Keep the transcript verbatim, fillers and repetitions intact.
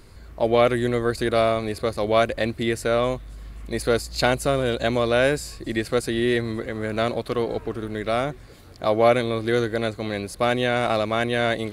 award university da ni spas award N P S L ni spas chance en M L S y después allí me dan otra oportunidad award en los ligas de ganas como en España, Alemania,